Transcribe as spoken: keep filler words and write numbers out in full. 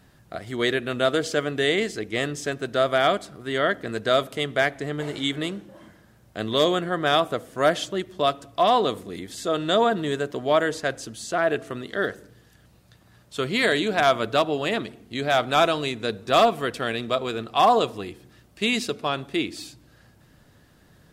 Uh, he waited another seven days, again sent the dove out of the ark, and the dove came back to him in the evening. And lo, in her mouth a freshly plucked olive leaf. So Noah knew that the waters had subsided from the earth. So here you have a double whammy. You have not only the dove returning, but with an olive leaf, piece upon piece.